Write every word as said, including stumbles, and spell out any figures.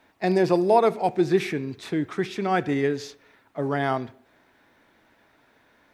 And there's a lot of opposition to Christian ideas around